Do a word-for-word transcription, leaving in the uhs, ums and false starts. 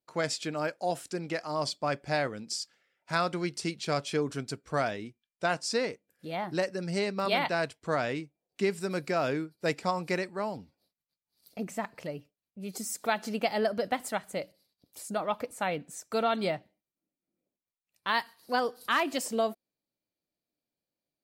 question I often get asked by parents. How do we teach our children to pray? That's it. Yeah. Let them hear mum yeah. and dad pray. Give them a go. They can't get it wrong. Exactly. You just gradually get a little bit better at it. It's not rocket science. Good on you. I, well, I just love